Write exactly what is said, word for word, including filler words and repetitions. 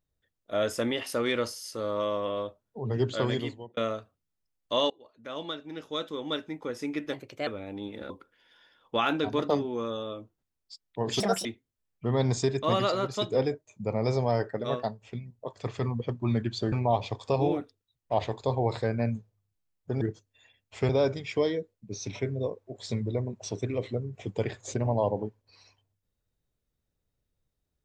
آه سميح ساويرس آه ونجيب آه ساويرس نجيب. برضه. اه آه، ده هما الاثنين اخوات وهما الاثنين كويسين جدا في الكتابة يعني آه، وعندك عامة برضو آه مش عارف. بما ان سيرة اه نجيب لا لا ساويرس اتفضل. اتقالت، ده انا لازم اكلمك اه عن فيلم، اكتر فيلم بحبه لنجيب ساويرس، فيلم عشقته. قول. عشقته وخانني. فيلم الفيلم ده قديم شوية، بس الفيلم ده اقسم بالله من اساطير الافلام في تاريخ السينما العربية.